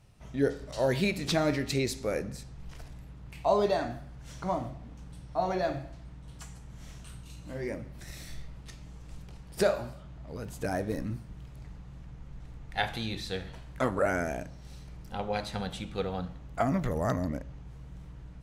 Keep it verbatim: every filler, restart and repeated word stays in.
your or heat to challenge your taste buds. All the way down. Come on. All the way down. There we go. So, let's dive in. After you, sir. All right. I'll watch how much you put on. I'm going to put a lot on it.